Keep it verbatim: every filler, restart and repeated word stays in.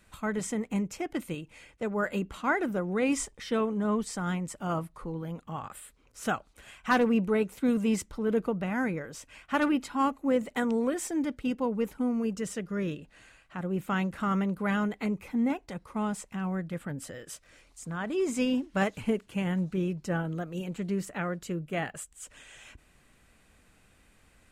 partisan antipathy that were a part of the race show no signs of cooling off. So, how do we break through these political barriers? How do we talk with and listen to people with whom we disagree? How do we find common ground and connect across our differences? It's not easy, but it can be done. Let me introduce our two guests.